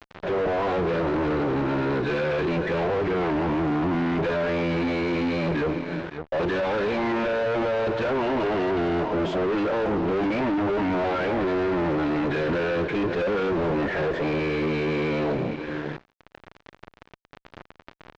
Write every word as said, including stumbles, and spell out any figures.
ترابا ذلك رجل بعيد قد علمنا ما تنقص الأرض منهم وعندنا كتاب حفيظ